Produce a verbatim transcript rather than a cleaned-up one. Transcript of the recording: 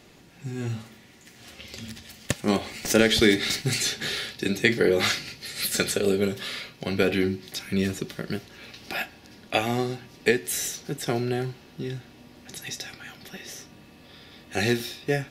Yeah. Well, that actually didn't take very long since I live in a one-bedroom, tiny-ass apartment. But uh, it's it's home now. Yeah, it's nice to have my own place. And I have yeah.